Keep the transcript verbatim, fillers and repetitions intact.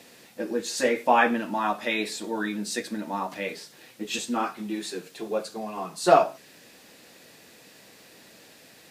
at, let's say, five minute mile pace or even six minute mile pace. It's just not conducive to what's going on. So